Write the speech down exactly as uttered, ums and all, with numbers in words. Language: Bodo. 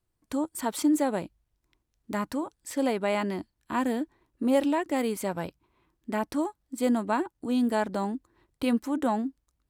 थ' साबसिन जाबाय। दाथ' सोलायबायानो आरो मेर्ला गारि जाबाय। दाथ' जेन'बा उइंगार दं, टेम्फु दं।